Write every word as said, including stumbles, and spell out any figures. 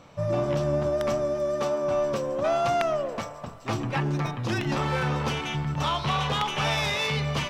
You got to get to you, girl. I'm on my way.